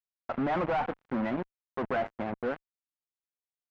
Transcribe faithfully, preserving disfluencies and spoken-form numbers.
mammographic screening for breast cancer,